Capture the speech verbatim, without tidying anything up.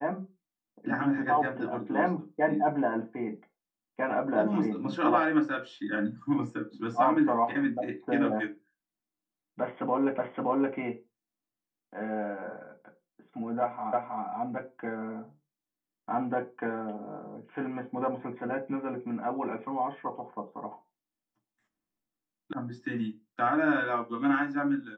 فاهم؟ لا، عامل الجيل حاجات بتاعه في جامده برضو يا الافلام اسطى كان كتير. قبل ألفين، كان قبل لا، هو ما ألفين ما شاء الله عليه، بصراحه. ما سابش يعني. هو ما سابش، بس اه عامل بصراحه، جامد بس كده وكده. بس بقول لك بس بقول لك ايه، آه اسمه ايه ده، ع- عندك آه عندك آه فيلم اسمه ده، مسلسلات نزلت من اول ألفين وعشرة تحفه بصراحه. حمستني، تعالى لو بأمانة عايز أعمل